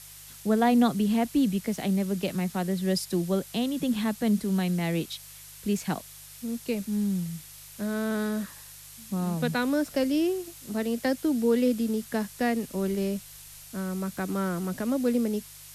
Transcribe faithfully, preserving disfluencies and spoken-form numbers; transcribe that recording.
Will I not be happy because I never get my father's restu? Will anything happen to my marriage? Please help. Okay. Hmm. Uh, wow. Pertama sekali, wanita tu boleh dinikahkan oleh uh, mahkamah. Mahkamah boleh menik-